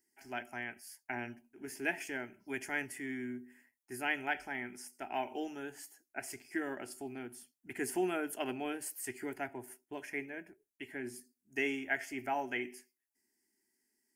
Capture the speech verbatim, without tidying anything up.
light clients. And with Celestia, we're trying to design light clients that are almost as secure as full nodes, because full nodes are the most secure type of blockchain node, because they actually validate